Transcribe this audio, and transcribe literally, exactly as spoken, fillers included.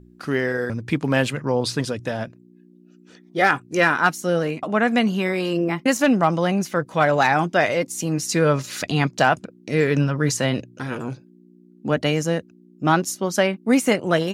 career and the people management roles, things like that? Yeah, yeah, absolutely. What I've been hearing, it's been rumblings for quite a while, but it seems to have amped up in the recent, I don't know, what day is it? Months, we'll say. Recently,